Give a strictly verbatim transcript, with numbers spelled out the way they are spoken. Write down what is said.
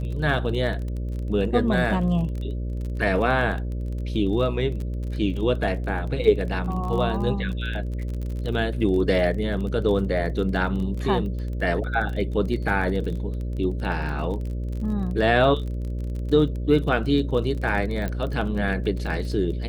หน้าคนเนี้ยเหมือนก็กันเหมือนมากกันไงแต่ว่าผิวอะไม่ผิวว่าแตกต่างพระเอกอะอ๋อดำเพราะว่าเนื่องจากว่าใช่ไหมอยู่แดดเนี่ยมันก็โดนแดดจนดำเข้มค่ะแต่ว่าไอ้คนที่ตายเนี่ยเป็นคนผิวขาวอืมแล้วด้วยด้วยความที่คนที่ตายเนี่ยเขาทำงานเป็นสายสืบ